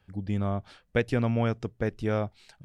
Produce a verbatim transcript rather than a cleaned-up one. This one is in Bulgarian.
година, Петя на моята Петя,